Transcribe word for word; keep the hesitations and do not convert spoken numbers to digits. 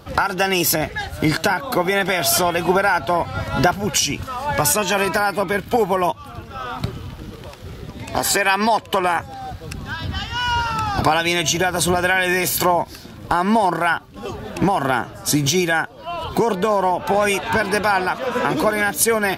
Ardanese, il tacco viene perso, recuperato da Pucci, passaggio arretrato per Popolo, passerà a Mottola, la palla viene girata sul laterale destro a Morra, Morra si gira, Cordoro poi perde palla, ancora in azione